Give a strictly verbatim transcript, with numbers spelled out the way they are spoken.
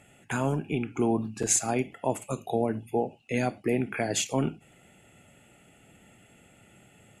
The town includes the site of a Cold War airplane crash on